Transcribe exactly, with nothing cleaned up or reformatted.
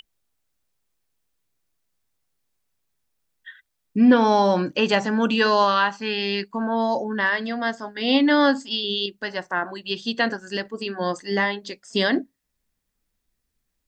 No, ella se murió hace como un año más o menos y pues ya estaba muy viejita, entonces le pusimos la inyección